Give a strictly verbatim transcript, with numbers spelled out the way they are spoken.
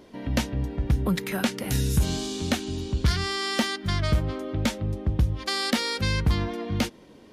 und Kirk Dance.